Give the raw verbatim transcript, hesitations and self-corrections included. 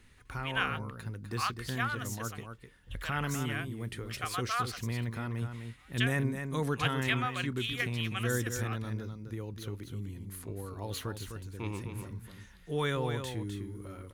power and kind of disappearance of a market economy. You went to a, a socialist command economy, and then, then over time, Cuba became very dependent on the, the old Soviet Union for all sorts of things, everything from oil to uh,